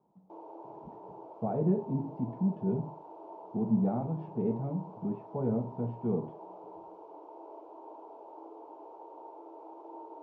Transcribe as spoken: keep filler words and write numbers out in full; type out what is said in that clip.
Beide Institute wurden Jahre später durch Feuer zerstört.